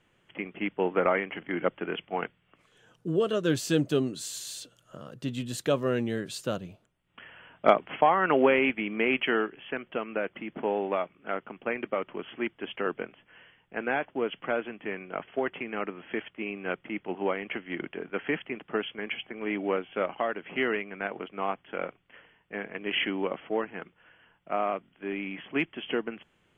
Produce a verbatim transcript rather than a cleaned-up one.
people that I interviewed up to this point. What other symptoms uh, did you discover in your study? Uh, far and away, the major symptom that people uh, uh, complained about was sleep disturbance, and that was present in uh, fourteen out of the fifteen uh, people who I interviewed. The fifteenth person, interestingly, was uh, hard of hearing, and that was not uh, an issue uh, for him. Uh, the sleep disturbance